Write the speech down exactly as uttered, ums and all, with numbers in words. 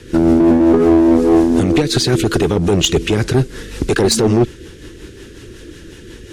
În piață se află câteva bănci de piatră pe care stau mult